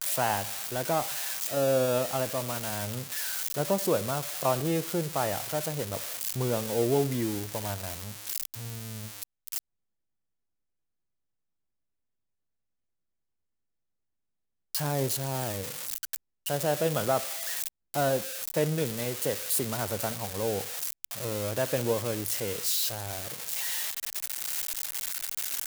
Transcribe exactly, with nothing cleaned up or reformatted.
แฟลตแล้วก็เอออะไรประมาณนั้นแล้วก็สวยมากตอนที่ขึ้นไปอ่ะก็จะเห็นแบบเมืองโอเวอร์วิวประมาณนั้นใช่ใช่ใช่ใช่เป็นเหมือนแบบเออเป็นหนึ่งในเจ็ดสิ่งมหัศจรรย์ของโลกเออได้เป็น World Heritage ใช่